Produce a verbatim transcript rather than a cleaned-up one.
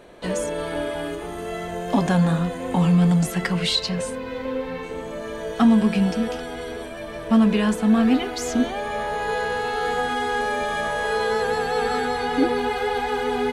Odana, ormanımıza kavuşacağız. Ama bugün değil. Bana biraz zaman verir misin? Hı?